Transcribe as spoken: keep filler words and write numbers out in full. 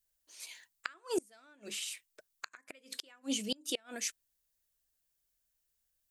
Há uns anos, acredito que há uns vinte anos,